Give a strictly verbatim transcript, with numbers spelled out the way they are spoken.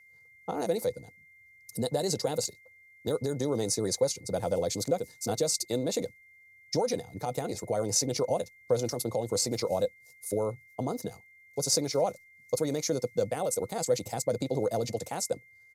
I don't have any faith in that. And that, that is a travesty. There, there do remain serious questions about how that election was conducted. It's not just in Michigan. Georgia now, in Cobb County, is requiring a signature audit. President Trump's been calling for a signature audit for a month now. What's a signature audit? That's where you make sure that the, the ballots that were cast were actually cast by the people who were eligible to cast them.